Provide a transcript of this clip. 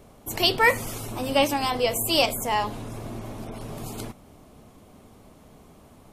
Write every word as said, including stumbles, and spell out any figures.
It's paper, and you guys aren't going to be able to see it, so...